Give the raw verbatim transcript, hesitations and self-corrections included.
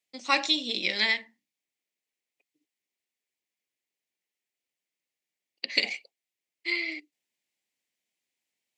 Um Rock in Rio, né?